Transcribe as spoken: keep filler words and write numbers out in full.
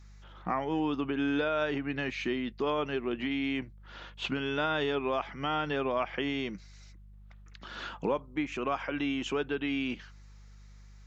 أعوذ بالله من الشيطان الرجيم بسم الله الرحمن الرحيم رب اشرح لي صدري